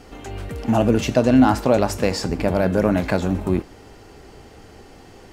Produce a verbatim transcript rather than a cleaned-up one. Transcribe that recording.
ma la velocità del nastro è la stessa di che avrebbero nel caso in cui